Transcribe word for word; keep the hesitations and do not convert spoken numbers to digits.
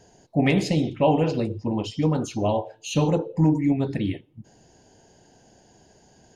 Comença a incloure's la informació mensual sobre pluviometria.